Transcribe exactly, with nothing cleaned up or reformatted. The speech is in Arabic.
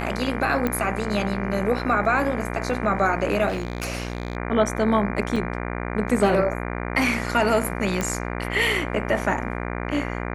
اجيلك بقى وتساعديني، يعني نروح مع بعض ونستكشف مع بعض، ايه رأيك؟ خلاص تمام اكيد، خلاص. بانتظارك. خلاص ماشي. اتفقنا.